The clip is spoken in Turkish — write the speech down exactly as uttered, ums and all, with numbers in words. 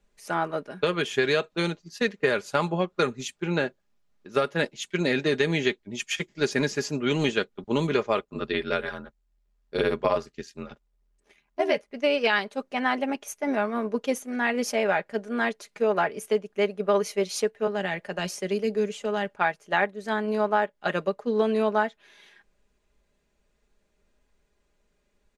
sağladı. Tabii şeriatla yönetilseydik eğer sen bu hakların hiçbirine zaten hiçbirini elde edemeyecektin. Hiçbir şekilde senin sesin duyulmayacaktı. Bunun bile farkında değiller yani e, bazı kesimler. Evet, bir de yani çok genellemek istemiyorum ama bu kesimlerde şey var. Kadınlar çıkıyorlar, istedikleri gibi alışveriş yapıyorlar, arkadaşlarıyla görüşüyorlar, partiler düzenliyorlar, araba kullanıyorlar.